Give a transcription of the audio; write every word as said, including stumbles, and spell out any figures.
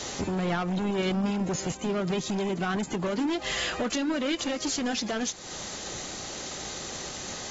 najavljuje Nimbus festival dve hiljade dvanaeste. godine. O čemu je reč, reći će naši današnji